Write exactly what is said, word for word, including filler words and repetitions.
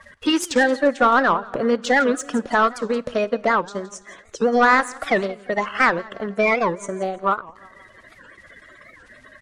Peace terms were drawn up, and the Germans compelled to repay the Belgians to the last penny for the havoc and vandalism they had wrought.